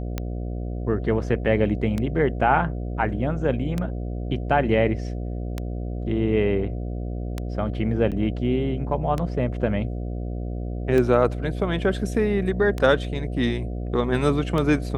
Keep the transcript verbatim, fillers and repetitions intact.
Porque você pega ali, tem Libertad, Alianza Lima e Talheres, que são times ali que incomodam sempre também. Exato, principalmente eu acho que esse Libertad, que, que pelo menos nas últimas edições